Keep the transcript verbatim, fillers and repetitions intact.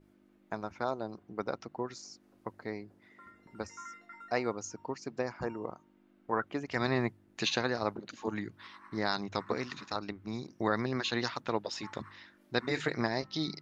انا فعلا بدأت كورس. اوكي، بس ايوه، بس الكورس بداية حلوة. وركزي كمان انك تشتغلي على بورتفوليو، يعني طبقي اللي بتتعلميه واعملي مشاريع حتى لو بسيطة. ده بيفرق معاكي